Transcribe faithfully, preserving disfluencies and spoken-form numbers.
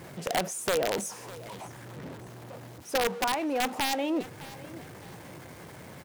of sales. So by meal planning,